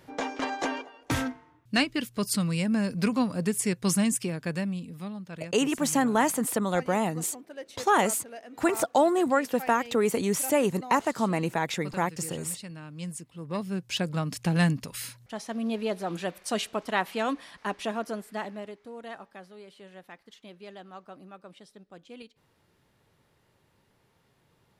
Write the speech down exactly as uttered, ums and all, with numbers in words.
Najpierw podsumujemy drugą edycję Poznańskiej Akademii Wolontariatu. eighty percent less than similar brands. Plus, Quince only works with factories that use safe and ethical manufacturing practices. Się na międzyklubowy przegląd talentów. Czasami nie wiedzą, że coś potrafią, a przechodząc na emeryturę okazuje się, że faktycznie wiele mogą i mogą się z tym podzielić.